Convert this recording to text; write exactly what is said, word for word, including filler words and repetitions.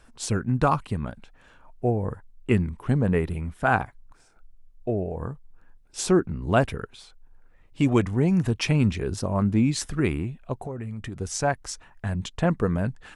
certain document, or incriminating facts, or certain letters. He would ring the changes on these three according to the sex and temperament